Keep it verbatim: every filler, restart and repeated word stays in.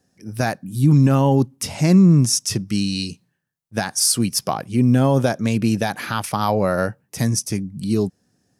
that you know tends to be that sweet spot. You know that maybe that half hour tends to yield